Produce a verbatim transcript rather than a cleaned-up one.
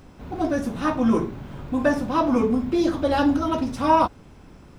ว่ามึงเป็นสุภาพบุรุษมึงเป็นสุภาพบุรุษมึงปี้เขาไปแล้วมึงก็ต้องรับผิดชอบ